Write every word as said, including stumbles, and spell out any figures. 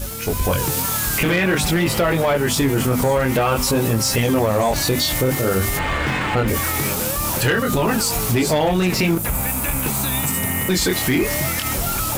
play. Commanders' three starting wide receivers, McLaurin, Dotson, and Samuel, are all six foot or under. Terry McLaurin's the only team. Only six feet?